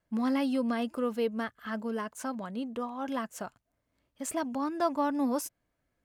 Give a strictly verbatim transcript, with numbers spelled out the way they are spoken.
मलाई यो माइक्रोवेभमा आगो लाग्छ भनी डर लाग्छ। यसलाई बन्द गर्नुहोस्।